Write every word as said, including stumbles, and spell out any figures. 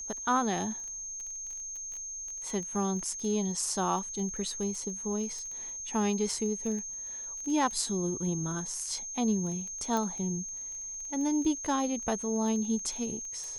But Anna, said Vronsky in a soft and persuasive voice, trying to soothe her, we absolutely must. Anyway, tell him, and then be guided by the line he takes.